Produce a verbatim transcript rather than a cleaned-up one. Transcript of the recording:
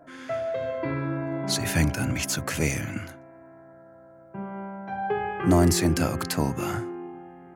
Sie fängt an, mich zu quälen. neunzehnter Oktober.